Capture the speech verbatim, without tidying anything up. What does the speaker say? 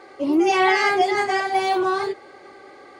ഇന്ത്യയുടെ ദിനത്തിലെ മോൻ